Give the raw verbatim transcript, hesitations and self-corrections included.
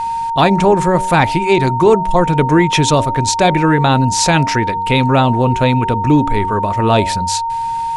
I'm told for a fact he ate a good part of the breeches off a constabulary man in Santry that came round one time with a blue paper about her licence.